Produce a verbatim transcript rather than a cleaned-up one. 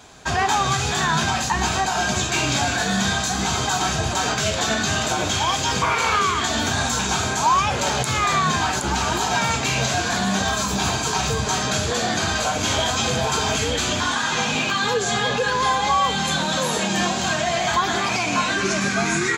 Pero kanina, alam ko na kung sino yun. Eto na!